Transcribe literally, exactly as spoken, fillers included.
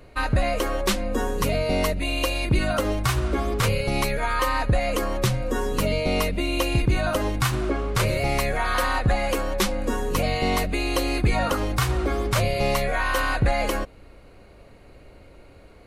Yeah, baby, hey, Rabbi, yeah, baby, hey, Rabbi, yeah, baby, hey, Rabbi.